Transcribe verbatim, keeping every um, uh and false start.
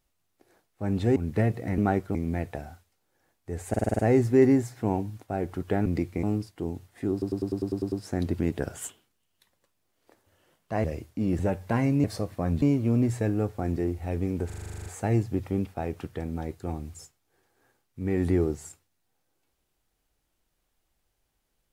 fungi dead and micro matter. Their size varies from five to ten indications to few centimeters. Tilia is a tiny type of fungi, unicellular fungi having the size between five to ten microns. Mildews.